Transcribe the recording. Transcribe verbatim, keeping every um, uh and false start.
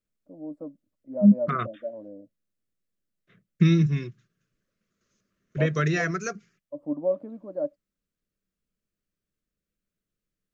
तो वो सब यादें यादें हाँ ताजा हो रहे हैं। हम्म हम्म और नहीं बढ़िया है फुटबॉल मतलब। और फुटबॉल के भी कुछ